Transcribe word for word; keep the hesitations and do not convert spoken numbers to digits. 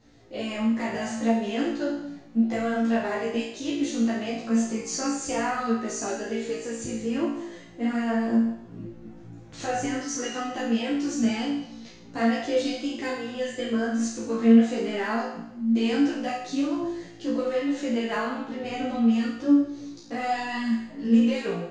é um cadastramento, então é um trabalho de equipe, juntamente com a assistente social e o pessoal da Defesa Civil, é, fazendo os levantamentos, né, para que a gente encaminhe as demandas para o governo federal dentro daquilo que o governo federal, no primeiro momento, é, liberou.